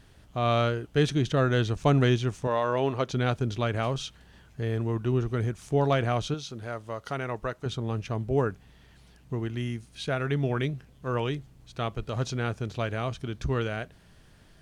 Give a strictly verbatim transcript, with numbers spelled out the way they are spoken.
Uh, basically started as a fundraiser for our own Hudson Athens Lighthouse. And what we're doing is we're going to hit four lighthouses and have uh, continental breakfast and lunch on board, where we leave Saturday morning early, stop at the Hudson Athens Lighthouse, get a tour of that.